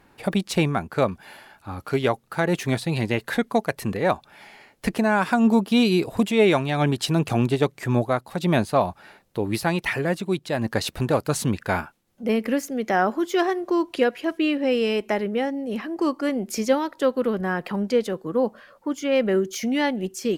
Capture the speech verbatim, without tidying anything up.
협의체인 만큼 그 역할의 중요성이 굉장히 클 것 같은데요. 특히나 한국이 호주에 영향을 미치는 경제적 규모가 커지면서 또 위상이 달라지고 있지 않을까 싶은데 어떻습니까? 네, 그렇습니다. 호주 한국기업협의회에 따르면 이 한국은 지정학적으로나 경제적으로 호주에 매우 중요한 위치에